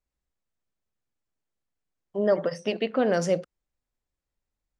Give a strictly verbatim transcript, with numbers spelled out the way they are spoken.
No, pues típico, no sé.